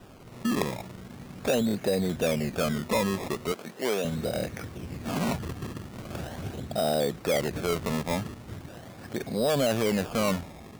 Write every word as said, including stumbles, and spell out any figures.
Yeah. Tiny, tiny, tiny, tiny, tiny specific and back. I got it here from the phone. It's getting warm out here in the sun.